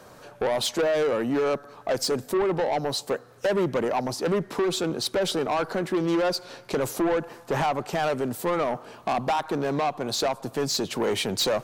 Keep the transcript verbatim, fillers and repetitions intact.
or Australia or Europe. It's affordable almost for everybody. Almost every person, especially in our country in the U S, can afford to have a can of Inferno uh, backing them up in a self-defense situation. So